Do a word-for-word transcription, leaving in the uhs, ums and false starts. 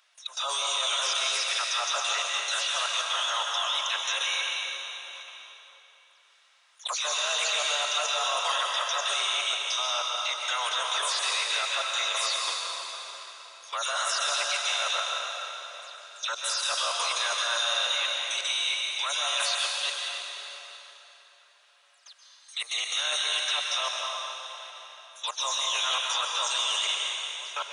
أخوي العزيز بحقيقة نشرك معنا الطريق السليم، وكذلك ما قدر وحق قدره قال إنه لم يصدر إلى قدر رسول ولا أنزل كتابا فنسبه إلى ما لا يليق به ولا يصدق به من إهمال قدر وتضييع وتضييع